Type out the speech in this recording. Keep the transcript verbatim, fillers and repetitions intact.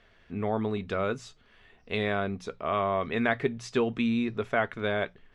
normally does. And um, and that could still be the fact that